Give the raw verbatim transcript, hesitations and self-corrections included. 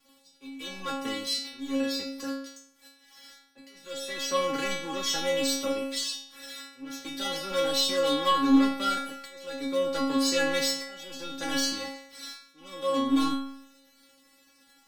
ell mateix havia receptat. Aquests dos fets són rigorosament històrics. En hospitals d'una nació del nord d'Europa, que és la que compta potser amb més casos d'eutanàsia, no donen nom